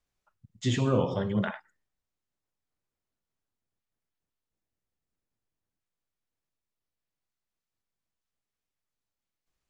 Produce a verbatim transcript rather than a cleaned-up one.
鸡胸肉和牛奶。